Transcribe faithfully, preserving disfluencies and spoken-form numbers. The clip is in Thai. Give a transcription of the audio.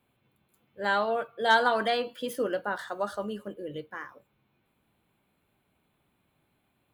แล้ว แล้วเราได้พิสูจน์หรือเปล่าคะว่า เขามีคนอื่นหรือเปล่า?